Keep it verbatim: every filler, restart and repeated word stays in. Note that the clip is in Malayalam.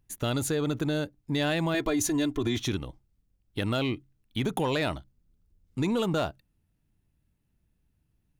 അടിസ്ഥാന സേവനത്തിന് ന്യായമായ പൈസ ഞാൻ പ്രതീക്ഷിച്ചിരുന്നു, എന്നാൽ ഇത് കൊള്ളയാണ്. നിങ്ങളെന്താ